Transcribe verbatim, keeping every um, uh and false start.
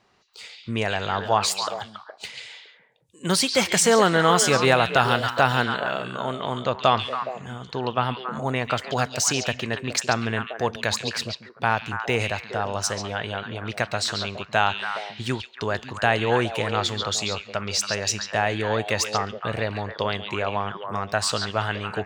mielellään vastaan. No sitten ehkä sellainen asia vielä tähän, tähän on, on tota, tullut vähän monien kanssa puhetta siitäkin, että miksi tämmöinen podcast, miksi mä päätin tehdä tällaisen ja, ja, ja mikä tässä on niin kuin tämä juttu, että kun tämä ei ole oikein asuntosijoittamista ja sitten tämä ei ole oikeastaan remontointia, vaan, vaan tässä on niin vähän niin kuin